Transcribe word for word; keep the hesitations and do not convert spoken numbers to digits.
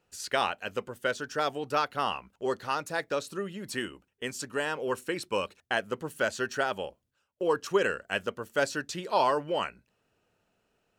Scott at the professor travel dot com or contact us through YouTube, Instagram, or Facebook at The Professor Travel or Twitter at The Professor T R one.